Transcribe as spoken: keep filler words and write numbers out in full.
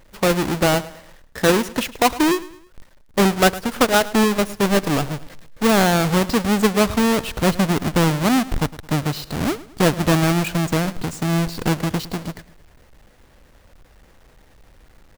Folgen über Currys gesprochen. Und magst du verraten, was wir heute machen? Ja, heute diese Woche sprechen wir über One-Pot-Gerichte. Ja, wie der Name schon sagt, das sind äh, Gerichte, die